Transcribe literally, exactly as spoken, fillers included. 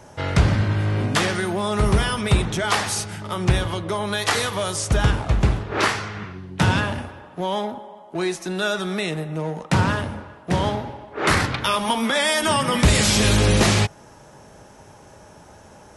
When everyone around me drops, I'm never gonna ever stop. I won't waste another minute, no, I won't. I'm a man on a mission.